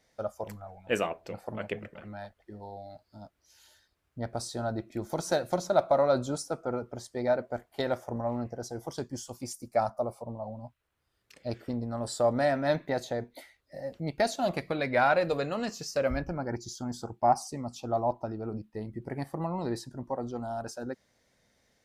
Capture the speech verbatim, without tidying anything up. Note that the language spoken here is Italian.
la Formula uno. Esatto, la Formula anche uno per me. Per me è più, eh, mi appassiona di più. Forse, forse è la parola giusta per, per spiegare perché la Formula uno interessa, forse è più sofisticata la Formula uno. E quindi non lo so, a me, a me piace... Eh, mi piacciono anche quelle gare dove non necessariamente magari ci sono i sorpassi, ma c'è la lotta a livello di tempi, perché in Formula uno devi sempre un po' ragionare, sai, le